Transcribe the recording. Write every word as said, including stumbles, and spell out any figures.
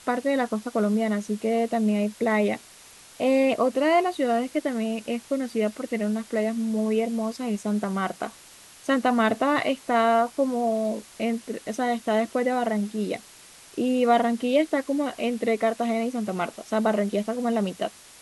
parte de la costa colombiana, así que también hay playa. Eh, otra de las ciudades que también es conocida por tener unas playas muy hermosas es Santa Marta. Santa Marta está como entre, o sea, está después de Barranquilla. Y Barranquilla está como entre Cartagena y Santa Marta. O sea, Barranquilla está como en la mitad.